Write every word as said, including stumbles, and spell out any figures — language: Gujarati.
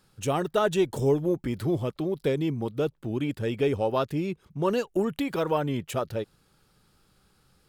જાણતાં જે ઘોળવું પીધું હતું તેની મુદત પૂરી થઈ ગઈ હોવાથી મને ઊલટી કરવાની ઈચ્છા થઈ.